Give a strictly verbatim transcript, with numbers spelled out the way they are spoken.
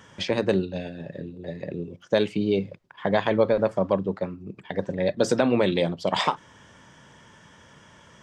مشاهد ال- ال- القتال فيه حاجة حلوة كده، فبرضه كان الحاجات اللي هي، بس ده ممل يعني بصراحة.